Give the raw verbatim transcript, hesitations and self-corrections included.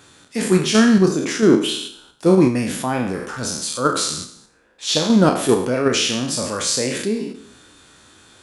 If we journey with the troops, though we may find their presence irksome, shall we not feel better assurance of our safety?